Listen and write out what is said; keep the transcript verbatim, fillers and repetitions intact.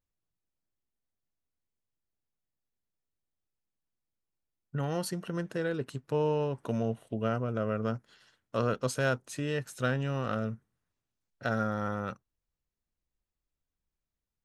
No, simplemente era el equipo como jugaba, la verdad. O, o sea, sí extraño a, a-